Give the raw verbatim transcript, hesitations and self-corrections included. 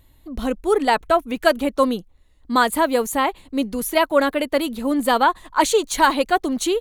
भरपूर लॅपटॉप विकत घेतो मी. माझा व्यवसाय मी दुसऱ्या कोणाकडे तरी घेऊन जावा अशी इच्छा आहे का तुमची?